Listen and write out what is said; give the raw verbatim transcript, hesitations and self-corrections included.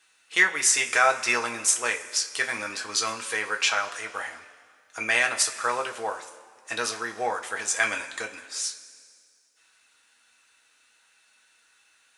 Here we see God dealing in slaves, giving them to his own favorite child Abraham, a man of superlative worth, and as a reward for his eminent goodness.